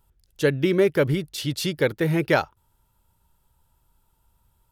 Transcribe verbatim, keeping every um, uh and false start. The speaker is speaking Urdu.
چڈی میں کبھی چھی چھی کرتے ہیں کیا؟